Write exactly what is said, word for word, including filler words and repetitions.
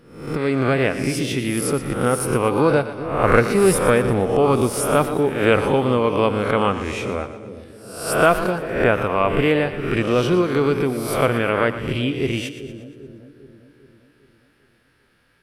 января тысяча девятьсот пятнадцатого года обратилась по этому поводу в Ставку Верховного Главнокомандующего. Ставка пятого апреля предложила ГВТУ сформировать три речи.